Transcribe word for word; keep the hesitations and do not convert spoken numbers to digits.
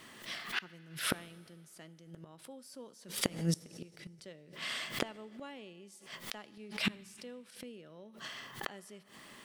having them framed and sending them off, all sorts of things that you can do. There are ways that you can still feel as if